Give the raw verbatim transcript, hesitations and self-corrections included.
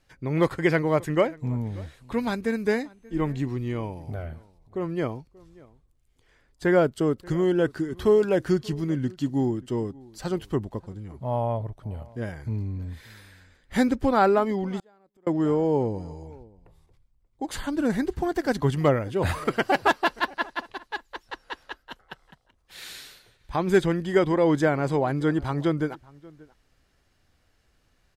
넉넉하게 잔 것 같은 걸? 음. 그러면 안 되는데? 이런 기분이요. 네. 그럼요. 제가 저 금요일날 그 토요일날 그 기분을 느끼고 저 사전 투표를 못 갔거든요. 아 그렇군요. 예. 음. 핸드폰 알람이 울리지 않았더라고요. 꼭 사람들은 핸드폰한테까지 거짓말을 하죠. 밤새 전기가 돌아오지 않아서 완전히 방전된.